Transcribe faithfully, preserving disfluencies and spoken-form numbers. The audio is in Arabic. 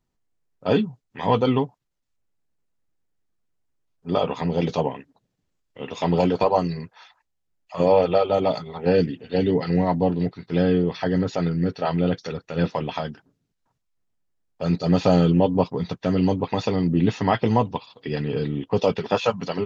ايوه، ما هو ده اللي هو. لا الرخام غالي طبعا. الرخام غالي طبعا. اه لا لا لا، غالي غالي، وانواع برضه ممكن تلاقي حاجه مثلا المتر عامله لك تلات آلاف ولا حاجه. فانت مثلا المطبخ، انت بتعمل مطبخ مثلا بيلف معاك المطبخ، يعني قطعه الخشب بتعمل